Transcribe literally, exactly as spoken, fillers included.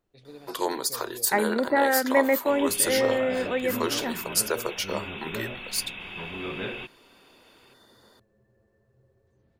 Drum ist traditionell ein extra auf humoristischer, die vollständig von Staffordshire umgeben ist.